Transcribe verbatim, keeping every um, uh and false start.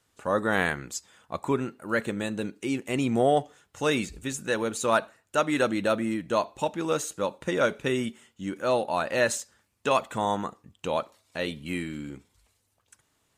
programs. I couldn't recommend them any more. Please visit their website, w w w dot populus, spelled P O P U L I S, dot com dot a u.